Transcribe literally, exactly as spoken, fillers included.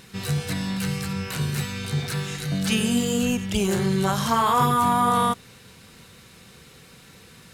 Deep in my heart.